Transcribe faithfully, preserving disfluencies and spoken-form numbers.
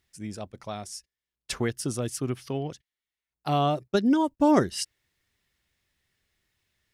these upper class twits, as I sort of thought, uh, but not both.